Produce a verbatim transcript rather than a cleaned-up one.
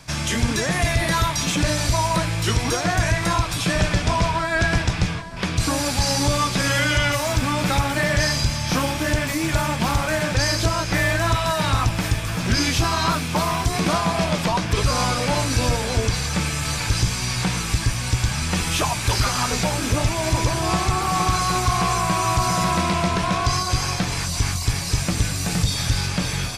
Today after Chevy Boy, today after Chevy Boy. Provocaste un locale, frontiera pare de giacchera. Richard Bongo, fatto caro bongo. Fatto caro bongo.